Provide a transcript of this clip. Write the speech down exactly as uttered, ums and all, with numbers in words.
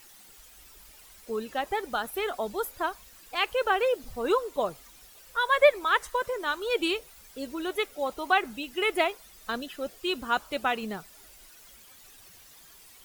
কলকাতার বাসের অবস্থা একেবারেই ভয়ঙ্কর। আমাদের মাঝপথে নামিয়ে দিয়ে এগুলো যে কতবার বিগড়ে যায় আমি সত্যি ভাবতে পারি না।